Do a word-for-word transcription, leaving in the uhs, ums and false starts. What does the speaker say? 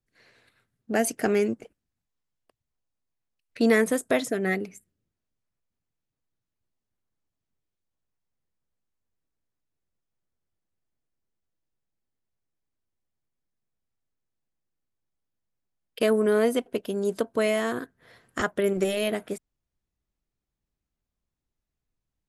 básicamente. Finanzas personales. Que uno desde pequeñito pueda aprender a que